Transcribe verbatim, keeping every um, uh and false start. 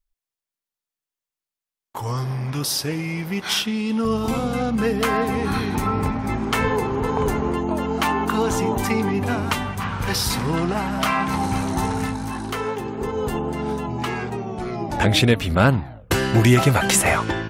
Quando sei vicino a me, così timida e sola. 당신의 비만 우리에게 맡기세요.